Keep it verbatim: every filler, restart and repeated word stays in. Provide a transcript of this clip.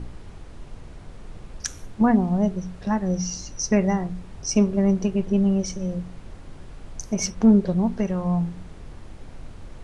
Bueno, a ver, es- claro, es, es verdad. Simplemente que tienen ese, ese punto, ¿no? Pero